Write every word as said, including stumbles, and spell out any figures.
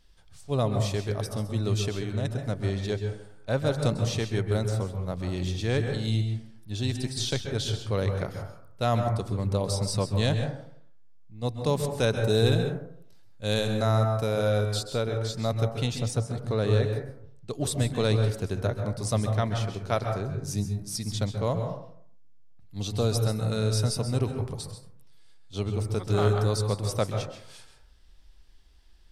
Fulham u siebie, Aston Villa u siebie, United na wyjeździe, Everton u siebie, Brentford na wyjeździe i jeżeli w tych trzech pierwszych kolejkach tam by to wyglądało sensownie, no to wtedy na te cztery, na te pięć następnych kolejek, do ósmej kolejki wtedy, tak, no to zamykamy się do karty Zinchenko. Może to jest ten sensowny ruch po prostu, żeby go wtedy do składu wstawić.